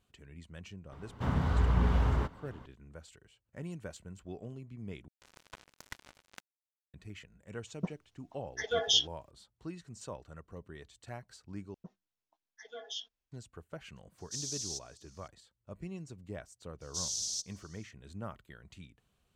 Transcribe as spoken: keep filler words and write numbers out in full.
Opportunities mentioned on this podcast are accredited investors. Any investments will only be made and are subject to all applicable laws. Please consult an appropriate tax, legal, business professional for individualized advice. Opinions of guests are their own. Information is not guaranteed.